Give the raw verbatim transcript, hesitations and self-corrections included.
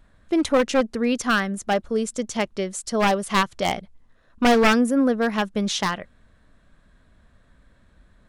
Been tortured three times by police detectives till I was half dead. My lungs and liver have been shattered.